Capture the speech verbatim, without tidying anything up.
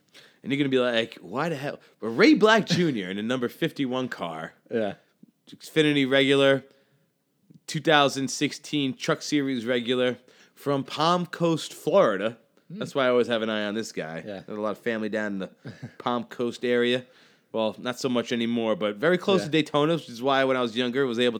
And you're going to be like, why the hell? But Ray Black Junior in a number fifty-one car. Yeah. Xfinity regular. two thousand sixteen Truck Series regular. From Palm Coast, Florida. Mm. That's why I always have an eye on this guy. Yeah. There's a lot of family down in the Palm Coast area. Well, not so much anymore, but very close yeah. to Daytona, which is why when I was younger, I was able